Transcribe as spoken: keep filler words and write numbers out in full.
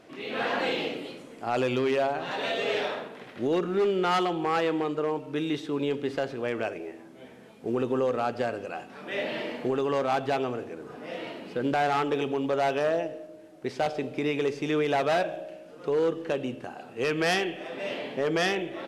ஹல்லேலூயா. ஒரு நாளும் மாய மந்திரம் பில்லி சூனியம் பிசாசுக்கு பயப்படாதீங்க. உங்களுக்குள்ள ஒரு ராஜா இருக்கிறார், உங்களுக்குள்ள ஒரு ராஜாங்கம் இருக்கிறது. ரெண்டாயிரம் ஆண்டுகள் முன்பதாக பிசாசின் கிரியைகளை சிலுவையில் அவர் தோற்கடித்தார். ஆமென், ஆமென்.